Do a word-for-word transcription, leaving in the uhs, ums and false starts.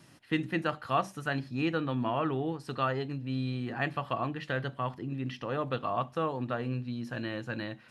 Ich finde es auch krass, dass eigentlich jeder Normalo, sogar irgendwie einfacher Angestellter, braucht irgendwie einen Steuerberater, um da irgendwie seine, seine